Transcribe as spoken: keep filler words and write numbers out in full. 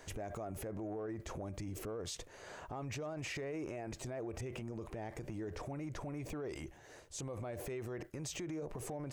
back on February twenty-first. I'm John Shea, and tonight we're taking a look back at the year twenty twenty-three. Some of my favorite in-studio performances